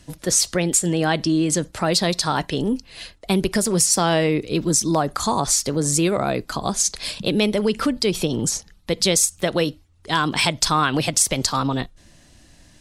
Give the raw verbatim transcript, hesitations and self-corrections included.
the sprints and the ideas of prototyping. And because it was so, it was low cost, it was zero cost, it meant that we could do things, but just that we um, had time. We had to spend time on it.